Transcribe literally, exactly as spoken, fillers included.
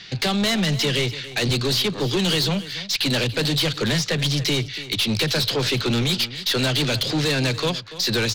quand même intérêt à négocier pour une raison, ce qui n'arrête pas de dire que l'instabilité est une catastrophe économique. Si on arrive à trouver un accord, c'est de la